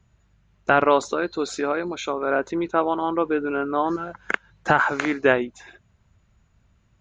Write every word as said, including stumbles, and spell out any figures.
در راستای توصیه‌های مشاورتی می توان آن را بدون نام تحویل دهید.